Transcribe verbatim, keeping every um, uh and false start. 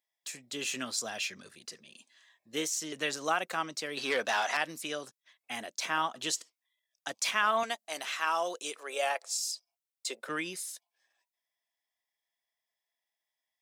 traditional slasher movie to me. This is, there's a lot of commentary here about Haddonfield and a town, just a town and how it reacts to grief.